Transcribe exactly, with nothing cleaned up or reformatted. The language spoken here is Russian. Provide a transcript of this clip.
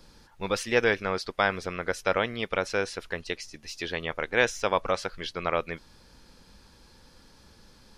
Мы последовательно выступаем за многосторонние процессы в контексте достижения прогресса в вопросах международной